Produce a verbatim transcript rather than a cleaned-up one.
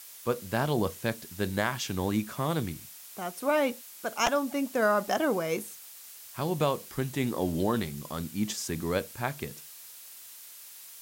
But that'll affect the national economy. That's right, but I don't think there are better ways. How about printing a warning on each cigarette packet?